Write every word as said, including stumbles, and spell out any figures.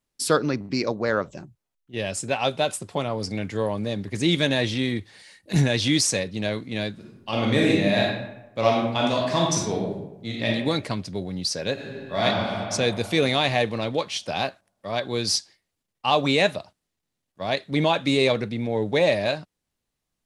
certainly be aware of them. Yeah, so that, that's the point I was going to draw on them, because even as you, as you said, you know, you know, I'm a millionaire, but I'm I'm not comfortable, you, and you weren't comfortable when you said it, right? So the feeling I had when I watched that, right, was, are we ever, right? We might be able to be more aware